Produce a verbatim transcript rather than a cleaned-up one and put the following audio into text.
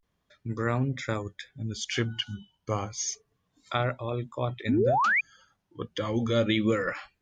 Brown trout and striped bass are all caught in the Watauga River.